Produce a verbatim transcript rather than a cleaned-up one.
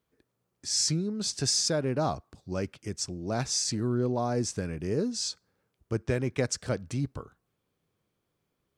seems to set it up like it's less serialized than it is, but then it gets cut deeper.